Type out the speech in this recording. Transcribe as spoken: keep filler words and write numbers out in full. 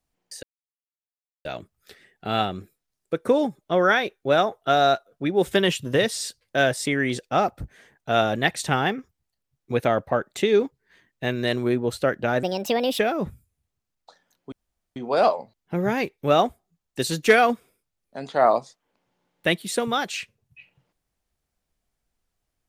So, um, but cool. All right. Well, uh, we will finish this uh, series up uh, next time with our part two, and then we will start diving into a new show. We, we will. All right. Well, this is Joe. And Charles. Thank you so much.